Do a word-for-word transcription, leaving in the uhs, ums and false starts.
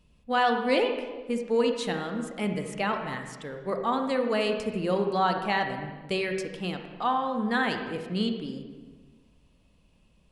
While Rick, his boy chums, and the scoutmaster were on their way to the old log cabin, there to camp all night if need be,